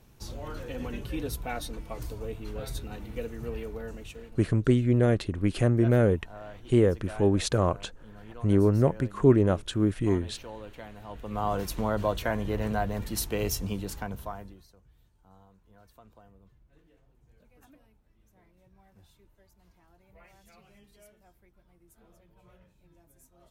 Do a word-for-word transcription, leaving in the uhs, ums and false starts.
And when Nikita's passing the puck the way he was tonight, you got to be really aware, make sure. We can be united, we can be married here before we start, and you will not be cruel enough to refuse. Trying to help him out. It's more about trying to get in that empty space, and he just kind of finds you. So, um, you know, it's fun playing with him. Sorry, you had more of a shoot first mentality in the last two games, just with how frequently these goals are coming. Maybe that's the solution.